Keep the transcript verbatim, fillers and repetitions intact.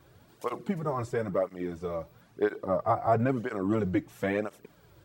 What people don't understand about me is uh, it, uh, I, I've never been a really big fan of